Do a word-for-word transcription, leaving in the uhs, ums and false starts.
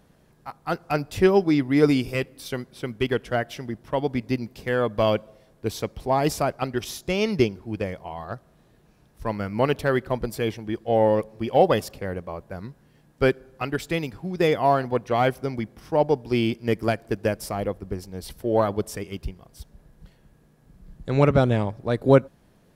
Uh, until we really hit some, some bigger traction, we probably didn't care about the supply side, understanding who they are. From a monetary compensation, we, all, we always cared about them. But understanding who they are and what drives them, we probably neglected that side of the business for, I would say, eighteen months. And what about now? Like, what,